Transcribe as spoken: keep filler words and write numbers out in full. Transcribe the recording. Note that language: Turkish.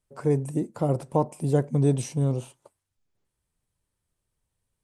kredi kartı patlayacak mı diye düşünüyoruz.